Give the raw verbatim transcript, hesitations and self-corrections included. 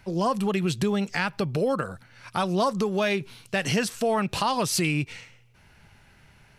loved what he was doing at the border. I loved the way that his foreign policy